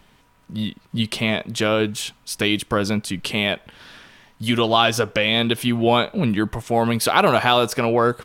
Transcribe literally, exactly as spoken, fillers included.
you, you can't judge stage presence. You can't utilize a band if you want when you're performing. So I don't know how that's going to work,